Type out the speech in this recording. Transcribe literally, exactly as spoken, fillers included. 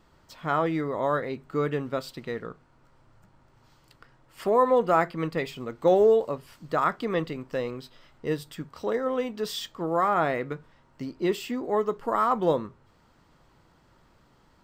It's how you are a good investigator. Formal documentation. The goal of documenting things is to clearly describe the issue or the problem.